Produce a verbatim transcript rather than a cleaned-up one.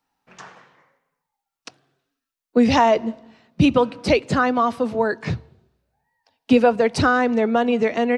We've had people take time off of work, give of their time, their money, their energy,